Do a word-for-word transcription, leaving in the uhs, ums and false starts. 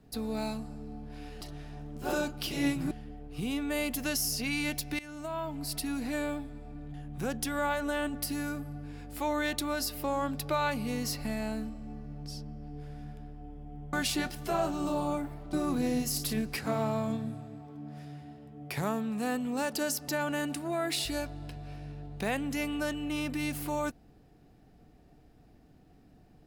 Well, the king, he made the sea, it belongs to him. The dry land too, for it was formed by his hands. Worship the Lord who is to come. Come then, let us down and worship, bending the knee before